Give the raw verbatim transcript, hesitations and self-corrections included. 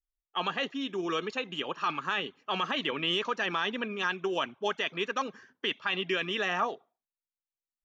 เอามาให้พี่ดูเลยไม่ใช่เดี๋ยวทำให้เอามาให้เดี๋ยวนี้เข้าใจไหมนี่มันงานด่วนโปรเจกต์นี้จะต้องปิดภายในเดือนนี้แล้ว